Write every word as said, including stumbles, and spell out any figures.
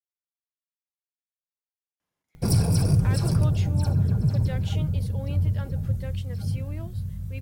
Agricultural production is oriented on the production of cereals,